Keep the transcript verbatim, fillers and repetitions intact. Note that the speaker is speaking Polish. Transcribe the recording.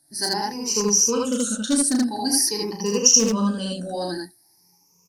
zabawił się w słońcu soczystym połyskiem eterycznie wonnej błony.